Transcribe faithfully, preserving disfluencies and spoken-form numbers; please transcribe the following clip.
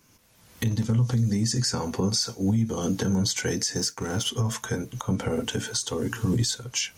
In developing these examples, Weber demonstrates his grasp of comparative historical research.